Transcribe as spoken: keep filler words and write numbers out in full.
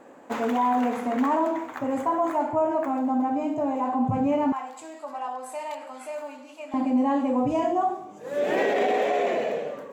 que ya lo externaron, pero estamos de acuerdo con el nombramiento de la compañera Marichuy como la vocera del Consejo Indígena General de Gobierno. ¡Sí!